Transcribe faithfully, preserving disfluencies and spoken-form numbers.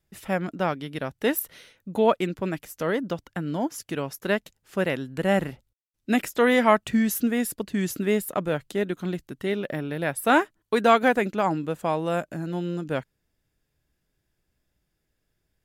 Fem dager gratis. Gå inn på nextory.no skråstrek foreldrer. Nextory har tusenvis på tusenvis av bøker du kan lytte til eller lese. Og i dag har jeg tenkt å anbefale noen bøker.